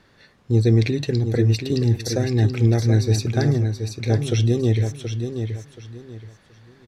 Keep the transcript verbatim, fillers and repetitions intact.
Незамедлительно провести неофициальное пленарное заседание для обсуждения реформ.